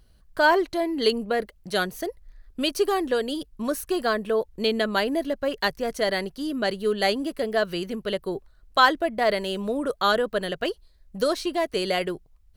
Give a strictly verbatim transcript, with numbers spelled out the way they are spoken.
Carlton Lindbergh Johnson, మిచిగాన్లోని ముస్కెగాన్లో నిన్న మైనర్లపై అత్యాచారానికి మరియు లైంగికంగా వేధింపులకు పాల్పడ్డారనే మూడు ఆరోపణలపై దోషిగా తేలాడు.